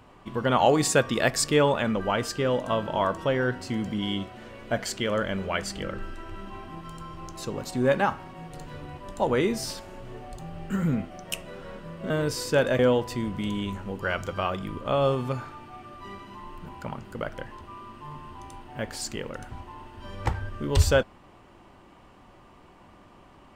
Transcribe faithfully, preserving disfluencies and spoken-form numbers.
We're going to always set the X scale and the Y scale of our player to be X scalar and Y scalar. So let's do that now. Always uh, set X scale to be, we'll grab the value of, no, come on, go back there, X scalar. We will set